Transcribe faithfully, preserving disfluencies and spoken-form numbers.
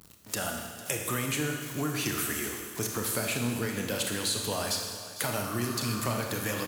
Done. At Grainger, we're here for you with professional-grade industrial supplies. Count on real-time product availability.